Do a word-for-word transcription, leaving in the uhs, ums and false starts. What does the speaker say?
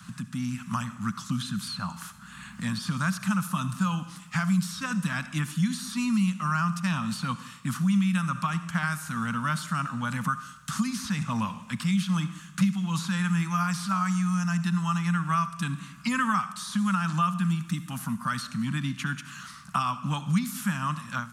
but to be my reclusive self. And so that's kind of fun. Though, having said that, if you see me around town, so if we meet on the bike path or at a restaurant or whatever, please say hello. Occasionally, people will say to me, well, I saw you and I didn't want to interrupt. And interrupt. Sue and I love to meet people from Christ Community Church. Uh, what we found... Uh,